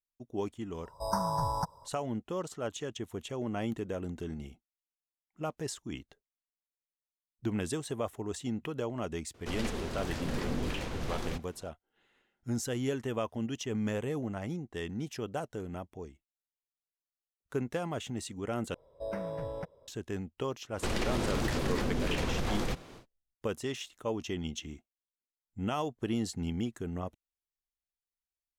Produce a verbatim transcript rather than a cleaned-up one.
cu ochii lor, s-au întors la ceea ce făceau înainte de a-L întâlni, la pescuit. Dumnezeu se va folosi întotdeauna de experiențele tale din trecut când va te învăța, însă El te va conduce mereu înainte, niciodată înapoi. Când teama și nesiguranța să te întorci la siguranța lucrurilor pe care le știi, pățești ca ucenicii. N-au prins nimic în noapte.